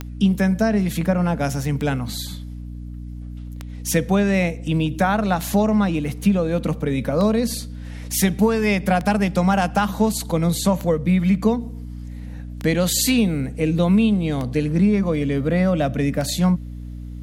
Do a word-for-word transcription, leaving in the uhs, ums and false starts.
intentar edificar una casa sin planos. Se puede imitar la forma y el estilo de otros predicadores. Se puede tratar de tomar atajos con un software bíblico. Pero sin el dominio del griego y el hebreo, la predicación